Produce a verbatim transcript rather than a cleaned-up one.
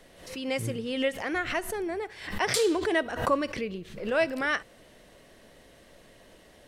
في ناس الهيلرز انا حاسه ان انا اخري ممكن ابقى كوميك ريليف اللي هو يا جماعه